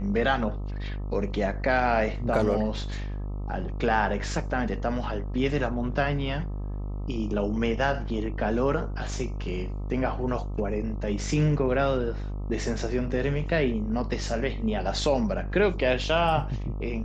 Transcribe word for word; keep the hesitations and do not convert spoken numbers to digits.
en verano, porque acá Un calor. estamos al, claro, exactamente, estamos al pie de la montaña y la humedad y el calor hace que tengas unos cuarenta y cinco grados de, de sensación térmica y no te salves ni a la sombra. Creo que allá en